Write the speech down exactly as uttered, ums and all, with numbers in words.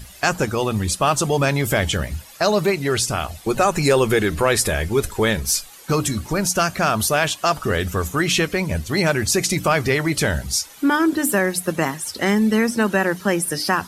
Ethical and responsible manufacturing. Elevate your style without the elevated price tag with Quince. Go to quince.com slash upgrade for free shipping and three sixty-five day returns. Mom deserves the best, and there's no better place to shop